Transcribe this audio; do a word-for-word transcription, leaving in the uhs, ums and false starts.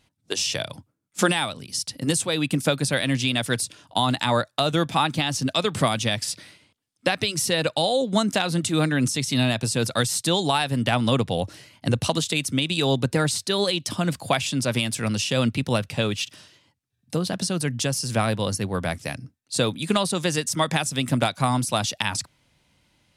the show. For now, at least. In this way, we can focus our energy and efforts on our other podcasts and other projects. That being said, all one thousand two hundred sixty-nine episodes are still live and downloadable, and the published dates may be old, but there are still a ton of questions I've answered on the show and people I've coached. Those episodes are just as valuable as they were back then. So you can also visit smartpassiveincome.com slash ask.